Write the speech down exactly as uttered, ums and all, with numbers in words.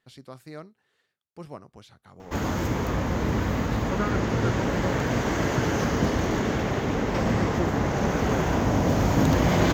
situación, pues bueno, pues acabó.